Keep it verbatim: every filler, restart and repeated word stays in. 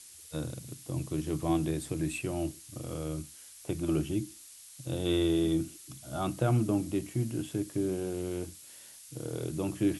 Euh, donc, je vends des solutions euh, technologiques. Et en termes donc d'études, c'est que euh, donc j'ai